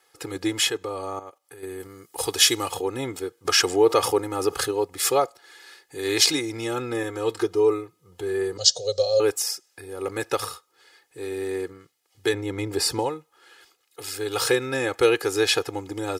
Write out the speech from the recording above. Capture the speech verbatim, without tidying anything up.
אתם יודעים שבחודשים האחרונים ובשבועות האחרונים מאז הבחירות בפרט, יש לי עניין מאוד גדול במה שקורה בארץ על המתח בין ימין ושמאל, ולכן הפרק הזה שאתם עומדים